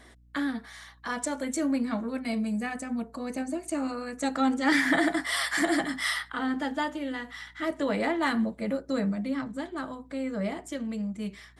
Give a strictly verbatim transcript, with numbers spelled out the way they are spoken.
À, à cho tới trường mình học luôn này, mình giao cho một cô chăm sóc cho cho con cho. À, thật ra thì là hai tuổi á là một cái độ tuổi mà đi học rất là ok rồi á. Trường mình thì